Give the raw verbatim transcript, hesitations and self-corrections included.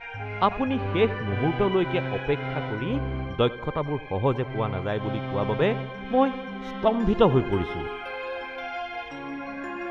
আপুনি শেষ মুহূৰ্তলৈকে অপেক্ষা কৰি দক্ষতাবোৰ সহজে পোৱা নাযায় বুলি কোৱা বাবে মই স্তম্ভিত হৈ পৰিছোঁ।